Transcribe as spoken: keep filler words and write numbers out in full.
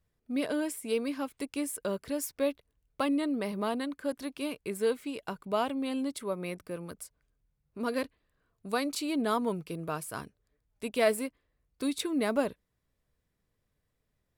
مےٚ ٲس ییٚمہ ہفتہٕ کس ٲخرس پیٹھ پننین مہمانن خٲطرٕ کینٛہہ اضٲفی اخبار میلنٕچ وۄمید کٔرمٕژ، مگر وۄنۍ چھ یہ ناممکن باسان تکیاز تہۍ چھو نیبر۔